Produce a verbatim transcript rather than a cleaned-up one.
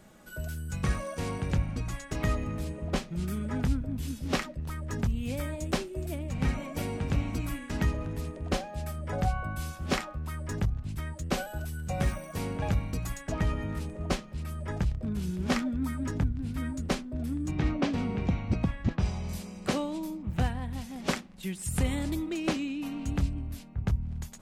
You're sending me